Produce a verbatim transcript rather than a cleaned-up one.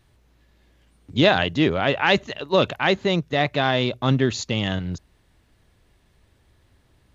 Yeah, I do. I, I th- look, I think that guy understands